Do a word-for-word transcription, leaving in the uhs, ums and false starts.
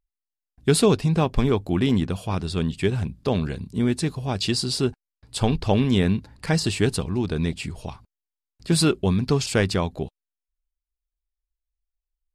有时候我听到朋友鼓励你的话的时候，你觉得很动人，因为这个话其实是从童年开始学走路的那句话，就是我们都摔跤过。